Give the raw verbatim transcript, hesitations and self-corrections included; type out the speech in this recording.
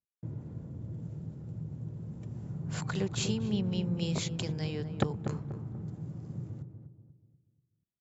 включи мимимишки на ютуб